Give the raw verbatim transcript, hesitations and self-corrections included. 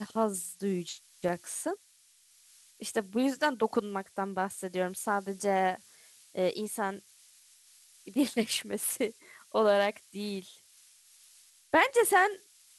haz duyacaksın. İşte bu yüzden dokunmaktan bahsediyorum. Sadece e, insan birleşmesi olarak değil. Bence sen